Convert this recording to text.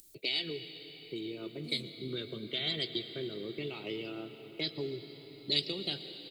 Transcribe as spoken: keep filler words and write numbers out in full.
Cá luôn, thì, ờ, bánh canh Ừm. về phần cá là chị phải lựa cái loại, ờ, cá thu, đa số nha